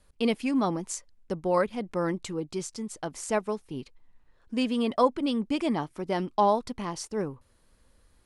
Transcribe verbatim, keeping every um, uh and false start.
In a few moments, the board had burned to a distance of several feet, leaving an opening big enough for them all to pass through.